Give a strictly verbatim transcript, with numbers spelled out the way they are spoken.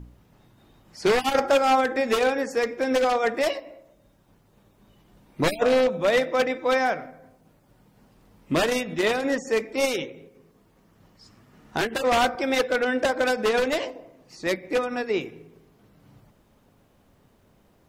సువార్త కాబట్టి దేవుని శక్తి ఉంది కాబట్టి వారు భయపడిపోయారు. మరి దేవుని శక్తి అంటే వాక్యం ఎక్కడుంటే అక్కడ దేవుని శక్తి ఉన్నది.